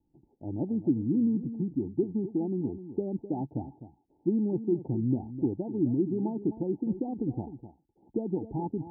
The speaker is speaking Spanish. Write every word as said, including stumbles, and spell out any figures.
And everything you need to keep your business running is Stamps dot com. Seamlessly connect with every major marketplace and shopping cart. Schedule package